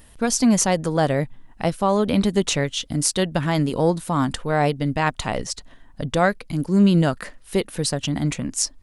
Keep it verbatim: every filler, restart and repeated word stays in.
Thrusting aside the letter, I followed into the church and stood behind the old font where I had been baptized, a dark and gloomy nook fit for such an entrance.